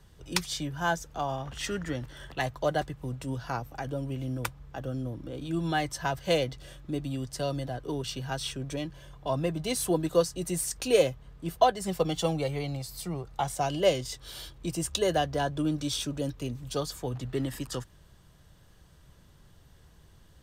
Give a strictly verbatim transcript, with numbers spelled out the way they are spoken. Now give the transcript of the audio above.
if she has uh children like other people do have. I don't really know. I don't know. You might have heard. Maybe you tell me that, oh, she has children, or maybe this one, because it is clear, if all this information we are hearing is true, as alleged, it is clear that they are doing this children thing just for the benefit of